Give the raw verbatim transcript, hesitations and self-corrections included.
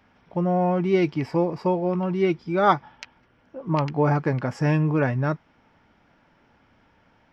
この利益、総合の利益が、まあ、ごひゃくえんかせんえんぐらいにな